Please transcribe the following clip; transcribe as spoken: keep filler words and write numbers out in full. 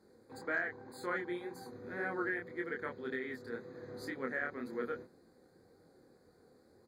Back soybeans, eh, we're going to have to give it a couple of days to see what happens with it.